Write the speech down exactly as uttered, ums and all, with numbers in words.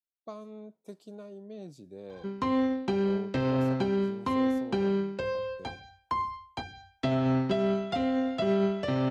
般的なイメージで、人生相談とかって、